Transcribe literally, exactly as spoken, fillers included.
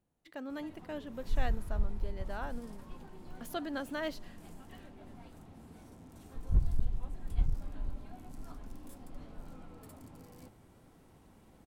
Но она не такая уже большая на самом деле, да, ну, особенно, знаешь...